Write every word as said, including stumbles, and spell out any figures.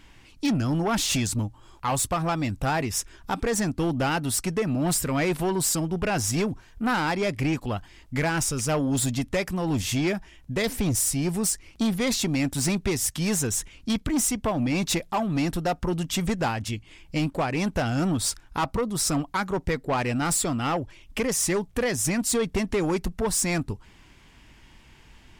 e não no achismo. Aos parlamentares, apresentou dados que demonstram a evolução do Brasil na área agrícola, graças ao uso de tecnologia, defensivos, investimentos em pesquisas e, principalmente, aumento da produtividade. Em quarenta anos, a produção agropecuária nacional cresceu trezentos e oitenta e oito por cento.